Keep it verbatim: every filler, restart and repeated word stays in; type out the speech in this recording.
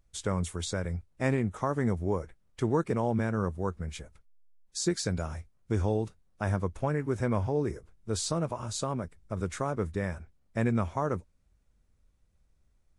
stones for setting, and in carving of wood, to work in all manner of workmanship. six And I, behold, I have appointed with him Aholiab, the son of Ahisamach, of the tribe of Dan, and in the heart of